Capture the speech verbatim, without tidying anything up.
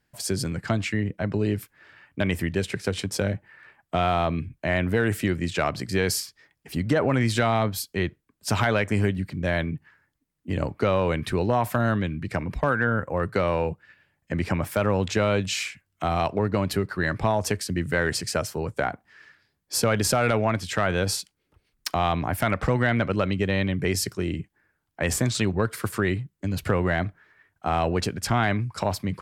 offices in the country, I believe, ninety-three districts, I should say. Um, and very few of these jobs exist. If you get one of these jobs, it, it's a high likelihood you can then, you know, go into a law firm and become a partner, or go and become a federal judge, uh, or go into a career in politics and be very successful with that. So I decided I wanted to try this. Um, I found a program that would let me get in, and basically I essentially worked for free in this program, uh, which at the time cost me